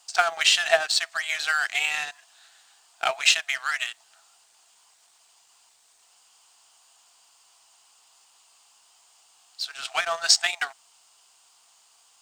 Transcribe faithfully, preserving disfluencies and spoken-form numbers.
This time we should have super user and uh, we should be rooted. So just wait on this thing to